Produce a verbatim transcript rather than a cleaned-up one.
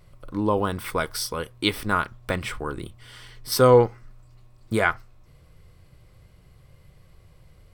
low end flex, like if not bench worthy. So yeah.